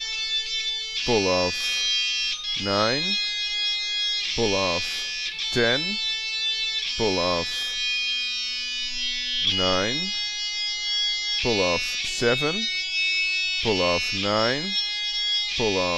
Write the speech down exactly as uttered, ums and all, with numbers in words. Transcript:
pull off nine, pull off ten, pull off nine, pull off seven, pull off nine, pull off